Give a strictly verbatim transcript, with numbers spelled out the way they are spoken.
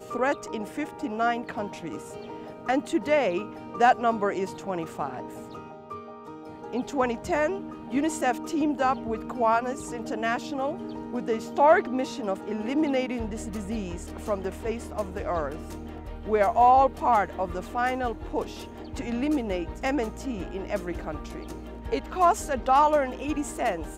threat in fifty-nine countries, and today that number is twenty-five. In twenty ten, UNICEF teamed up with Kiwanis International with the historic mission of eliminating this disease from the face of the earth. We are all part of the final push to eliminate M N T in every country. It costs a dollar and eighty cents